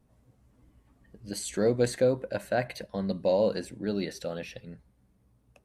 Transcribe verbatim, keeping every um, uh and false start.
The stroboscope effect on the ball is really astonishing.